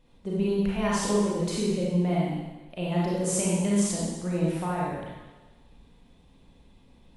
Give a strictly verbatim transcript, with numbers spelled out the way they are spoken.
The beam passed over the two hidden men, and at the same instant Brian fired.